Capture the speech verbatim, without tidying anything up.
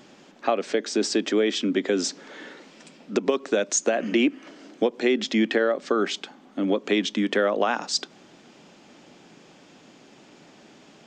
how to fix this situation, because the book that's that deep, what page do you tear out first and what page do you tear out last?